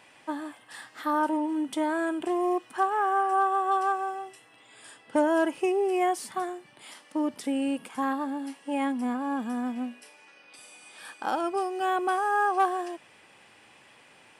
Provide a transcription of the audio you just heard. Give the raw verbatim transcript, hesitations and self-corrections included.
harum dan rupa, perhiasan putri kayangan, oh bunga mawar